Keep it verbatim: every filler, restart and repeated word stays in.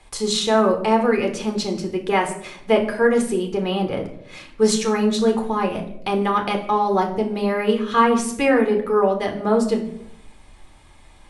to show every attention to the guest that courtesy demanded, was strangely quiet and not at all like the merry, high-spirited girl that most of